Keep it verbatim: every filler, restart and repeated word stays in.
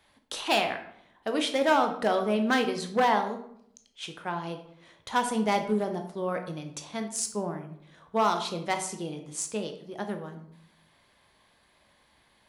"Care! I wish they'd all go. They might as well," she cried, tossing that boot on the floor in intense scorn, while she investigated the state of the other one.